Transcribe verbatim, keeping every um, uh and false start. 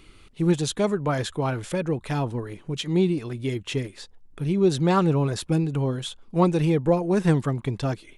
He was discovered by a squad of federal cavalry, which immediately gave chase, but he was mounted on a splendid horse, one that he had brought with him from Kentucky.